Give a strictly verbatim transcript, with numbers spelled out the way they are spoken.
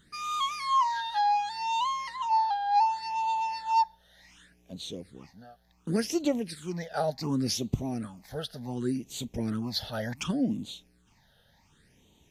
and so forth. Now, what's the difference between the alto and the soprano? First of all, the soprano has higher tones.